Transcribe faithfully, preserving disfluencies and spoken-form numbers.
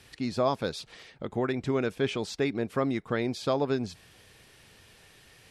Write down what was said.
Zelensky's office. According to an official statement from Ukraine, Sullivan's